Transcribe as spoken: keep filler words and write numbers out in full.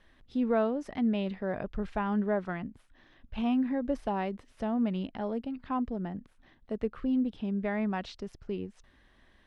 He rose and made her a profound reverence, paying her besides so many elegant compliments that the queen became very much displeased.